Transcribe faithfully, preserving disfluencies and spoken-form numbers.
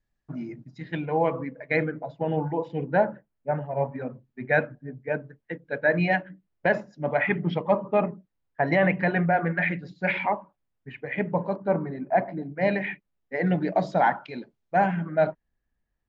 الفسيخ اللي هو بيبقى جاي من اسوان والاقصر ده، يا نهار ابيض بجد بجد في حته تانيه. بس ما بحبش اكتر. خلينا نتكلم بقى من ناحيه الصحه. مش بحب اكتر من الاكل المالح، لانه بيأثر على الكلى مهما